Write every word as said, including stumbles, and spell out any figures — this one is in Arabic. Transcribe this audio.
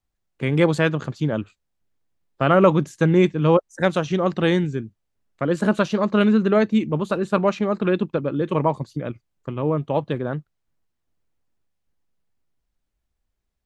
كان جايبه ساعتها ب خمسين الف. فانا لو كنت استنيت اللي هو اس خمسة وعشرين الترا ينزل، فالاس خمسة وعشرين الترا نزل دلوقتي، ببص على الاس اربعة وعشرين الترا لقيته بتبقى لقيته ب اربعة وخمسين الف. فاللي هو انتوا عبط يا جدعان.